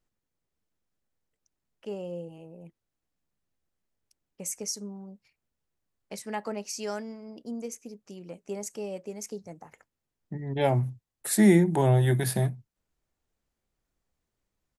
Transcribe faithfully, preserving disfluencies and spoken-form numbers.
que, que es que es un- es una conexión indescriptible. Tienes que, tienes que intentarlo. Ya. Sí, bueno, yo qué sé.